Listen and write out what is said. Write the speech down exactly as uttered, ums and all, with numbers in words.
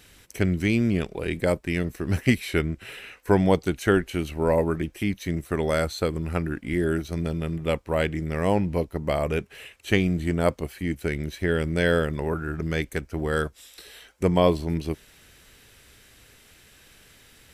conveniently got the information from what the churches were already teaching for the last seven hundred years, and then ended up writing their own book about it, changing up a few things here and there in order to make it to where the Muslims